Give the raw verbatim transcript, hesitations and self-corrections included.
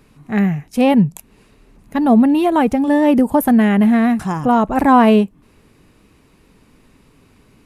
อ่าเช่นขนมมันนี้อร่อยจังเลยดูโฆษณานะคะกรอบอร่อย